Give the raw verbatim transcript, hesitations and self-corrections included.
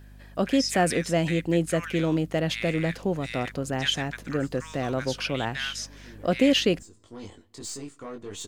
A kétszázötvenhét négyzetkilométeres terület hovatartozását döntötte el a voksolás. A térség